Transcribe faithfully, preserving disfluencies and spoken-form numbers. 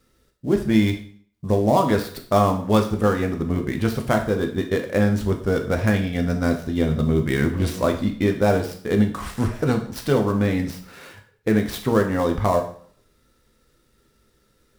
With me, the longest um, was the very end of the movie. Just the fact that it, it ends with the, the hanging and then that's the end of the movie. It was just like, it, that is an incredible, still remains an extraordinarily powerful